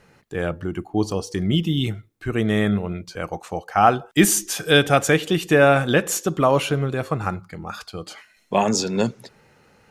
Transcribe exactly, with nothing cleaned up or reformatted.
Der blöde Kos aus den Midi-Pyrenäen und der Roquefort Cahl ist äh, tatsächlich der letzte Blauschimmel, der von Hand gemacht wird. Wahnsinn, ne?